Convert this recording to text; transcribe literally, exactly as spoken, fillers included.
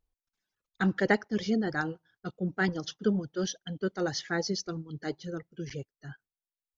Amb caràcter general, acompanya els promotors en totes les fases del muntatge del projecte.